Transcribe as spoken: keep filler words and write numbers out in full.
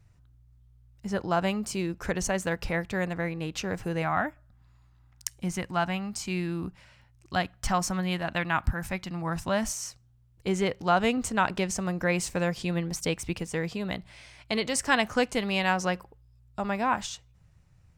Is it loving to criticize their character and the very nature of who they are? Is it loving to like tell somebody that they're not perfect and worthless? Is it loving to not give someone grace for their human mistakes because they're a human? And it just kind of clicked in me, and I was like, oh my gosh,